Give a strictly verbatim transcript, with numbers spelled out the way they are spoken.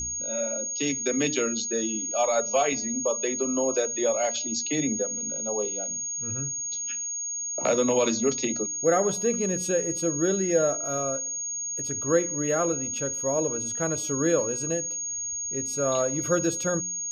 uh, take the measures they are advising, but they don't know that they are actually scaring them in, in a way. Yani. Mm-hmm. I don't know what is your take on it. What I was thinking, it's a, it's a really, uh, uh, it's a great reality check for all of us. It's kind of surreal, isn't it? It's uh, you've heard this term,